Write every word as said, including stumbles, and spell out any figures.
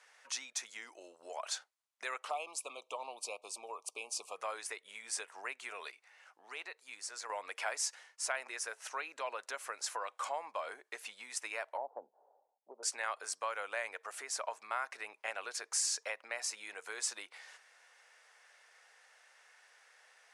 G to you or what? There are claims the McDonald's app is more expensive for those that use it regularly. Reddit users are on the case, saying there's a three dollars difference for a combo if you use the app often. With us now is Bodo Lang, a professor of marketing analytics at Massey University.